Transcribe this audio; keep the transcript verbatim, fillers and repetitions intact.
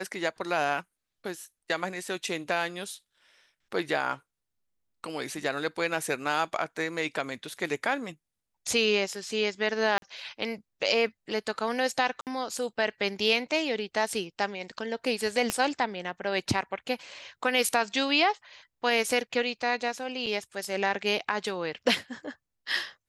es que ya por la edad, pues ya imagínese ochenta años, pues ya, como dice, ya no le pueden hacer nada aparte de medicamentos que le calmen. Sí, eso sí es verdad. En- eh, le toca a uno estar como súper pendiente y ahorita sí, también con lo que dices del sol, también aprovechar porque con estas lluvias puede ser que ahorita ya sol y después se largue a llover.